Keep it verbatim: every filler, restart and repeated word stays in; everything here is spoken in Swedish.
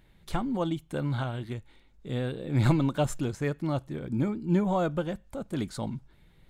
kan vara lite den här eh, ja, men rastlösheten att nu, nu har jag berättat det liksom.